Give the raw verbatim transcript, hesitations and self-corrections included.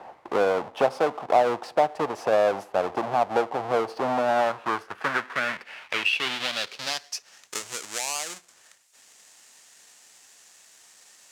Uh, just like I expected, it says that it didn't have localhost in there. Here's the fingerprint. Are you sure you want to connect? You hit Y.